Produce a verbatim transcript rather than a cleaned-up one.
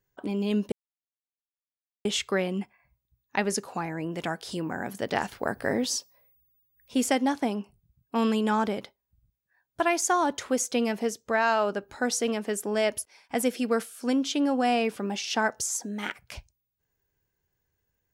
an impish grin, I was acquiring the dark humor of the death workers. He said nothing, only nodded. But I saw a twisting of his brow, the pursing of his lips, as if he were flinching away from a sharp smack.